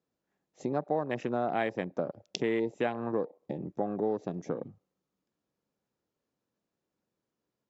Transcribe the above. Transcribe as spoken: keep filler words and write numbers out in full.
Singapore National Eye Centre, Kay Siang Road and Punggol Central.